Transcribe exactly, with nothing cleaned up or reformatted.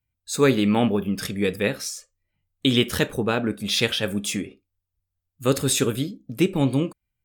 soit il est membre d'une tribu adverse, et il est très probable qu'il cherche à vous tuer. Votre survie dépend donc